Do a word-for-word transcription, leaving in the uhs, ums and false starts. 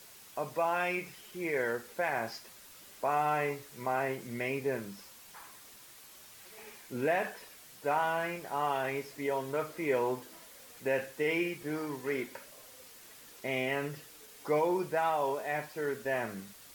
Abide here fast by my maidens. Let thine eyes be on the field that they do reap, and go thou after them.